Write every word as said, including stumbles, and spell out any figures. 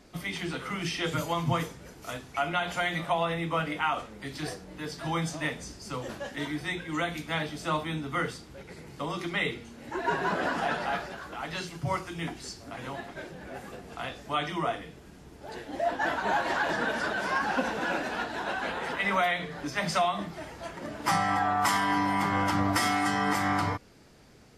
Features a cruise ship at one point. I, I'm not trying to call anybody out. It's just this coincidence. So if you think you recognize yourself in the verse, don't look at me. I, I, I just report the news. I don't. I, well, I do write it. Anyway, this next song.